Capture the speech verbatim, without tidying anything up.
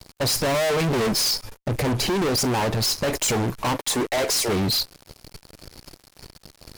as there radiates a continuous light spectrum up to X-rays.